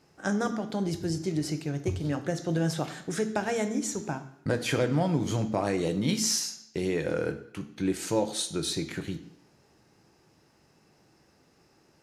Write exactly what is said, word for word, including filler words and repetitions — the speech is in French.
Un important dispositif de sécurité qui est mis en place pour demain soir. Vous faites pareil à Nice ou pas? Naturellement, nous faisons pareil à Nice et euh, toutes les forces de sécurité